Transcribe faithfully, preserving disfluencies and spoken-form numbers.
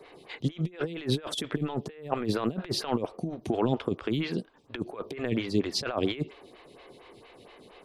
Libérer les heures supplémentaires mais en abaissant leurs coûts pour l'entreprise, de quoi pénaliser les salariés